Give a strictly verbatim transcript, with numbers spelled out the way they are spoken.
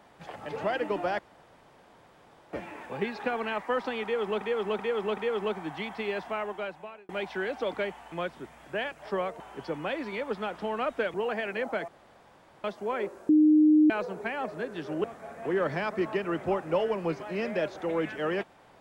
and try to go back. Well, he's coming out. First thing he did was look at it, was look at it, was look at it, was look at the G T S fiberglass body to make sure it's okay. Much that truck, it's amazing. It was not torn up. That really had an impact. Must weigh one thousand pounds, and it just. We are happy again to report no one was in that storage area.